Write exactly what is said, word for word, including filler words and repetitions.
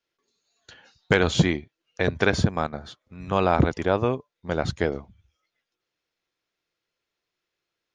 Pero si, en tres semanas, no la ha retirado, me las quedo.